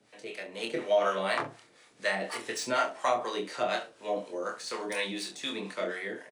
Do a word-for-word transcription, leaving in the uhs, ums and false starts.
I take a naked water line that, if it's not properly cut, won't work, so we're going to use a tubing cutter here.